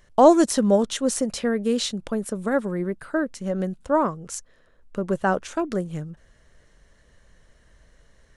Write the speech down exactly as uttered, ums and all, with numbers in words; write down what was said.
All the tumultuous interrogation points of reverie recurred to him in throngs, but without troubling him.